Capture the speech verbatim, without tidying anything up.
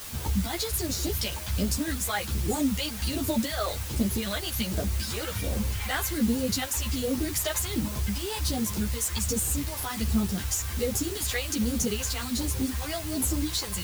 Budgets are shifting, and terms like one big beautiful bill can feel anything but beautiful. That's where B H M C P O Group steps in. B H M's purpose is to simplify the complex. Their team is trained to meet today's challenges with real-world solutions.